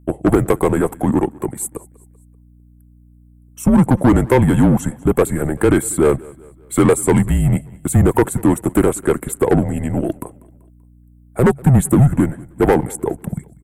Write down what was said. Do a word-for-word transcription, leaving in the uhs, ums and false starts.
Oven takana jatkui odottamista. Suurikokoinen taljajuusi lepäsi hänen kädessään, selässä oli viini ja siinä kaksitoista teräskärkistä alumiininuolta. Hän otti niistä yhden ja valmistautui.